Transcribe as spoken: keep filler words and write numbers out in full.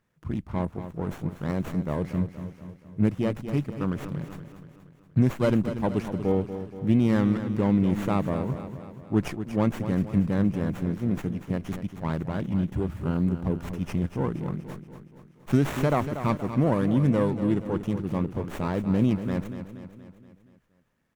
pretty powerful force in France and Belgium, and that he had to take it from her stance. And this led him to publish the bull Veniam Domini Sabo, which once again condemned Jansenism and said you can't just be quiet about it, you need to affirm the Pope's teaching authority on it. So this set off the conflict more, and even though Louis the fourteenth was on the Pope's side, many in France